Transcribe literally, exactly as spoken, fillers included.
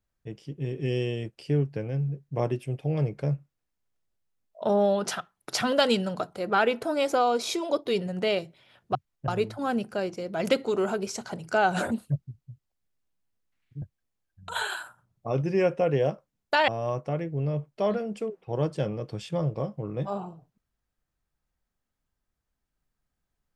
애, 키, 애, 애 키울 때는 말이 좀 통하니까. 어, 장, 장단이 있는 것 같아. 말이 통해서 쉬운 것도 있는데, 마- 말이 음, 통하니까 이제 말대꾸를 하기 시작하니까. 아들이야, 딸이야? 딸, 아, 딸이구나. 딸은 좀 덜하지 않나? 더 심한가? 원래? 어,